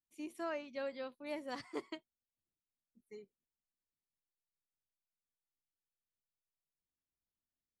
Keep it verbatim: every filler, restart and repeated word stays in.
Sí soy, yo, yo fui esa. Sí.